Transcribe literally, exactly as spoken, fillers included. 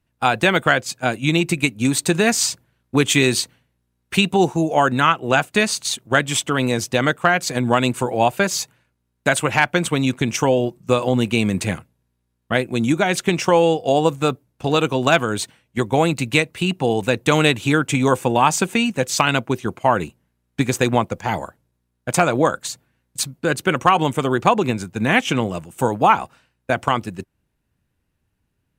uh, Democrats, uh, you need to get used to this, which is people who are not leftists registering as Democrats and running for office. That's what happens when you control the only game in town, right? When you guys control all of the political levers, you're going to get people that don't adhere to your philosophy that sign up with your party because they want the power. That's how that works. It's, that's been a problem for the Republicans at the national level for a while. That prompted the